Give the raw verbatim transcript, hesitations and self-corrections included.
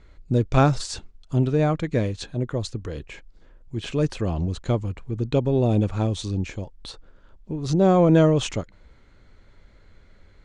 They passed under the outer gate and across the bridge, which later on was covered with a double line of houses and shops, but was now a narrow structure.